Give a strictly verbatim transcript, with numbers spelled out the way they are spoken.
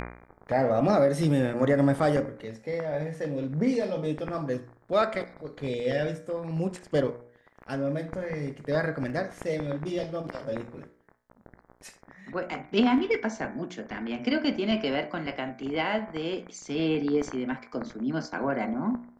Claro, vamos a ver si mi memoria no me falla, porque es que a veces se me olvidan los benditos nombres. Pueda que, que haya visto muchas, pero al momento de que te voy a recomendar, se me olvida el nombre de la película. Bueno, eh, a mí me pasa mucho también. Creo que tiene que ver con la cantidad de series y demás que consumimos ahora, ¿no?